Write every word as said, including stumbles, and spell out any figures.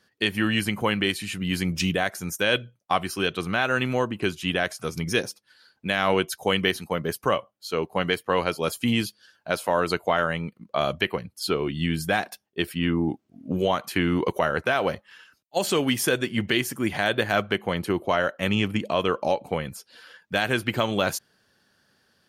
if you're using Coinbase, you should be using G DAX instead. Obviously, that doesn't matter anymore because G DAX doesn't exist. Now it's Coinbase and Coinbase Pro. So Coinbase Pro has less fees as far as acquiring uh, Bitcoin. So use that if you want to acquire it that way. Also, we said that you basically had to have Bitcoin to acquire any of the other altcoins. That has become less.